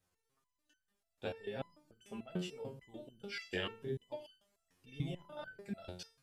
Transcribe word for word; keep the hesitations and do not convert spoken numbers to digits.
Daher wird von manchen Autoren das Sternbild auch Lineal genannt.